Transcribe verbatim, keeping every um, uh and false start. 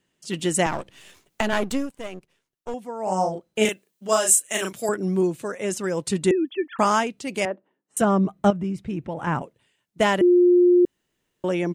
messages out. And I do think overall it was an important move for Israel to do, to try to get some of these people out. That is really important.